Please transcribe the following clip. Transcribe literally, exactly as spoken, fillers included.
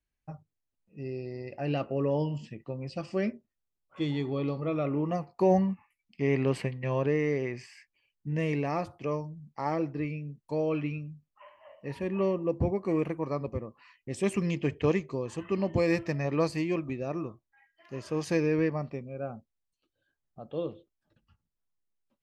eh, el Apolo once. Con esa fue que llegó el hombre a la luna con eh, los señores Neil Armstrong, Aldrin, Collins. Eso es lo, lo poco que voy recordando, pero eso es un hito histórico. Eso tú no puedes tenerlo así y olvidarlo. Eso se debe mantener a, a todos.